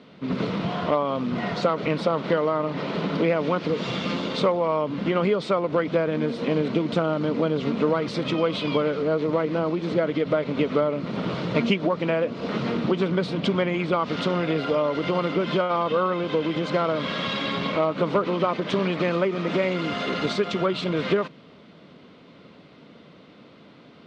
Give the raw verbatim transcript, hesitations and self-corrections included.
um, South in South Carolina. We have Winthrop. So, um, you know, he'll celebrate that in his in his due time and when it's the right situation. But as of right now, we just got to get back and get better and keep working at it. We're just missing too many of these opportunities. Uh, we're doing a good job early, but we just got to uh, convert those opportunities. Then late in the game, the situation is different.